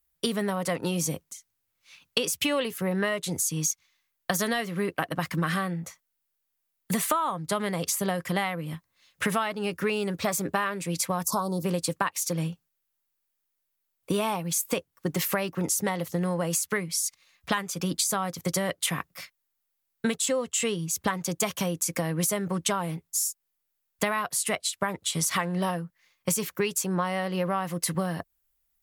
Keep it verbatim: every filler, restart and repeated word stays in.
even though I don't use it. It's purely for emergencies, as I know the route like the back of my hand. The farm dominates the local area, providing a green and pleasant boundary to our tiny village of Baxterley. The air is thick with the fragrant smell of the Norway spruce, planted each side of the dirt track. Mature trees planted decades ago resemble giants. Their outstretched branches hang low, as if greeting my early arrival to work.